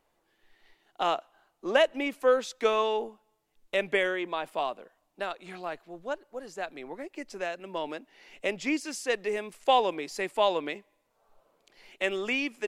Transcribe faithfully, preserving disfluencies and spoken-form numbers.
Uh, let me first go and bury my father. Now, you're like, well, what, what does that mean? We're going to get to that in a moment. And Jesus said to him, follow me. Say, follow me. And leave the